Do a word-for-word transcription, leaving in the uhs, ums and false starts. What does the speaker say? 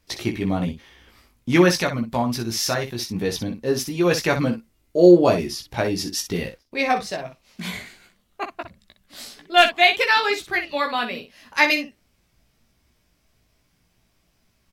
to keep your money. U S government bonds are the safest investment, as the U S government always pays its debt. We hope so. Look, they can always print more money. I mean...